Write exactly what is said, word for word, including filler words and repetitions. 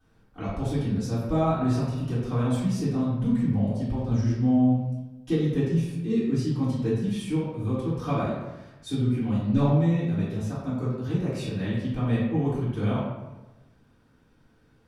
Alors pour ceux qui ne le savent pas, le certificat de travail en Suisse est un document qui porte un jugement qualitatif et aussi quantitatif sur votre travail. Ce document est normé avec un certain code rédactionnel qui permet aux recruteurs